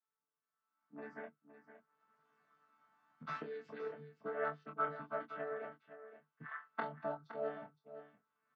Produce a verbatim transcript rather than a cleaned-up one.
Sí, sí, sí, es súper, súper chévere, chévere. Entonces,